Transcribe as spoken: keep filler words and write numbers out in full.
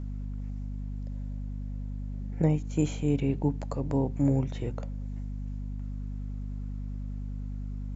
найти серии губка боб мультик